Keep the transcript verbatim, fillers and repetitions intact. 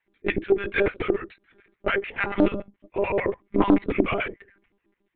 into the desert by camel or mountain bike.